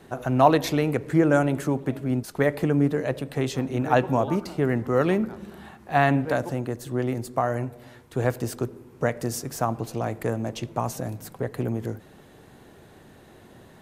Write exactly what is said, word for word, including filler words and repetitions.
A knowledge link, a peer learning group between Square Kilometer Education in Alt-Moabit here in Berlin. And I think it's really inspiring to have these good practice examples like uh, Magic Bus and Square Kilometer.